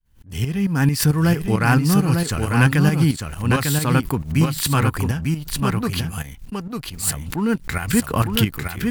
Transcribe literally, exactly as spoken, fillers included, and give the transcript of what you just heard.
धेरै मानिसहरूलाई ओराल्न र चढाउनका लागि सडकको बीचमा रोकिँदा बीचमा रोकिँदा म दुखी भएँ। सम्पूर्ण ट्राफिक अड्किएको थियो।